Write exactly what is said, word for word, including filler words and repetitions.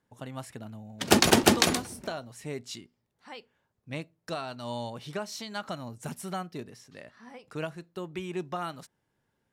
わかりますけど、あのポッドキャスターの聖地、はい、メッカの東中野の雑談というですね、はい、クラフトビールバーの